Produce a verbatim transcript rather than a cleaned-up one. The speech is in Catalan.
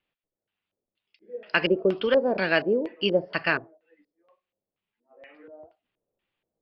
Agricultura de regadiu i de secà.